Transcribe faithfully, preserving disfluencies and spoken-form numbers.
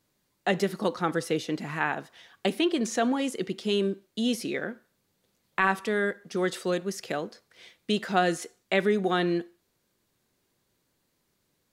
a difficult conversation to have. I think in some ways it became easier after George Floyd was killed because everyone